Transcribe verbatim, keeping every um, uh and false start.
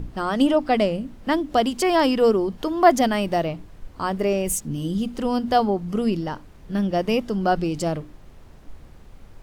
ನಾನಿರೋ ಕಡೆ ನಂಗ್ ಪರಿಚಯ ಇರೋರು ತುಂಬಾ ಜನ ಇದಾರೆ, ಆದ್ರೆ ಸ್ನೇಹಿತ್ರು ಅಂತ ಒಬ್ರೂ ಇಲ್ಲ. ನಂಗದೇ ತುಂಬಾ ಬೇಜಾರು.